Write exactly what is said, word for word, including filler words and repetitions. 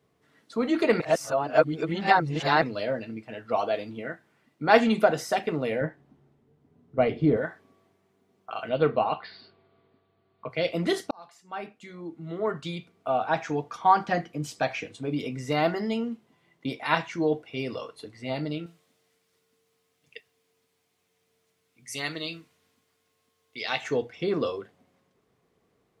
So what you can imagine, so uh, we, we have this layer, and then we kind of draw that in here. Imagine you've got a second layer right here, uh, another box, okay, and this box might do more deep uh, actual content inspection, so maybe examining the actual payload, so examining, examining the actual payload